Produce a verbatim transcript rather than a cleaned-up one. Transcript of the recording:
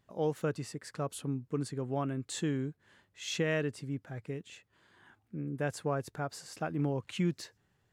All thirty-six clubs from Bundesliga one and two share the T V package. That's why it's perhaps a slightly more acute